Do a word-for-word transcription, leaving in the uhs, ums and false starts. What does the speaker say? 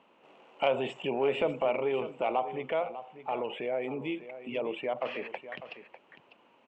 Es distribueixen per rius de l'Àfrica, a l'Oceà Índic i a l'Oceà Pacífic.